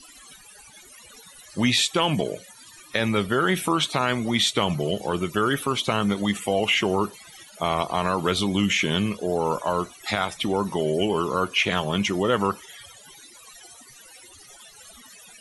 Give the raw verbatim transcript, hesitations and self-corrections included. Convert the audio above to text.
We stumble. And the very first time we stumble, or the very first time that we fall short uh, on our resolution or our path to our goal or our challenge or whatever,